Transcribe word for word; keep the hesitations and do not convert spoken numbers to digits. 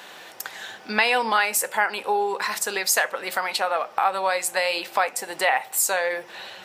Male mice apparently all have to live separately from each other, otherwise they fight to the death. So